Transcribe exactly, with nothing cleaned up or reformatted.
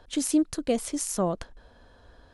She seemed to guess his thought.